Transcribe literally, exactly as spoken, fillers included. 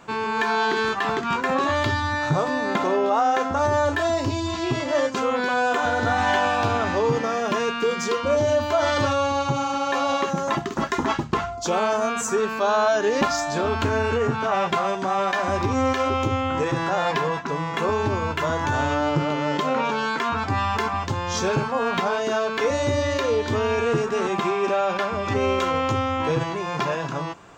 हमको आता नहीं है छुपाना, होना है तुझ में फना। चांद सिफारिश जो करता हमारी, देता वो तुमको बता। शर्मो हया के पर्दे गिरा के करनी है हम